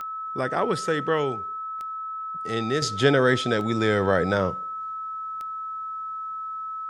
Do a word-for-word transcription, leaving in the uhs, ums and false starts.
Like I would say, bro, in this generation that we live right now,